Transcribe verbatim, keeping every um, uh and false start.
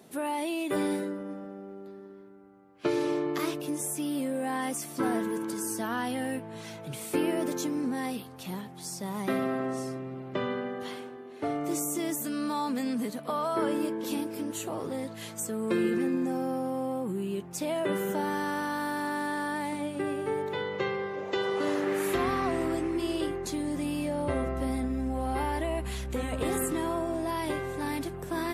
brighten. I can see your eyes flood with desire and fear that you might capsize. This is the moment that, oh, you can't control it. So even though you're terrified, fall with me to the open water. There is no lifeline to climb.